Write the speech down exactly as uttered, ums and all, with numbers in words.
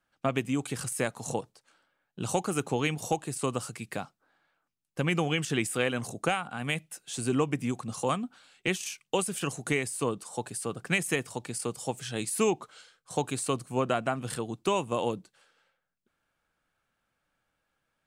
מה בדיוק יחסי הכוחות. לחוק הזה קוראים חוק יסוד החקיקה. תמיד אומרים שלישראל אין חוקה, האמת שזה לא בדיוק נכון. יש אוסף של חוקי יסוד, חוק יסוד הכנסת, חוק יסוד חופש העיסוק, חוק יסוד כבוד האדם וחירותו ועוד.